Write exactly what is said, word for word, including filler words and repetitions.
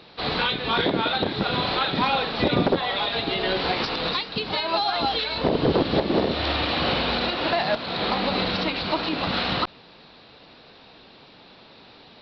Thank you so much. I want you to take fucking